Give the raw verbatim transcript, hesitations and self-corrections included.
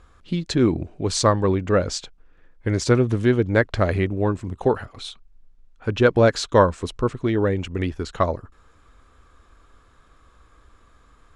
He, too, was somberly dressed, and instead of the vivid necktie he had worn from the courthouse, a jet-black scarf was perfectly arranged beneath his collar.